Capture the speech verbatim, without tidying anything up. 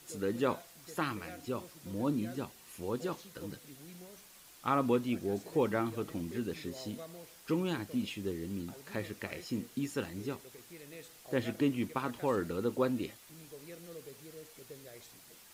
子德教、萨满教、摩尼教、佛教等等。阿拉伯帝国扩张和统治的时期，中亚地区的人民开始改信伊斯兰教，但是根据巴托尔德的观点，